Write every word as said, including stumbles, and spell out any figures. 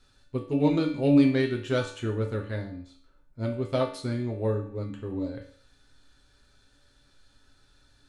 But the woman only made a gesture with her hands, and without saying a word went her way.